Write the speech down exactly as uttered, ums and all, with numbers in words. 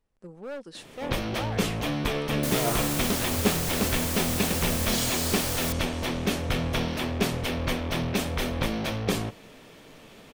The world is very large.